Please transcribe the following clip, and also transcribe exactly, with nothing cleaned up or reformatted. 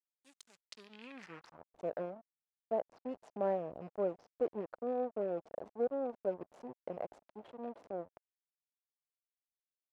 music to her, that sweet smile and voice fit your clear words as little as they would suit an executioner's servant.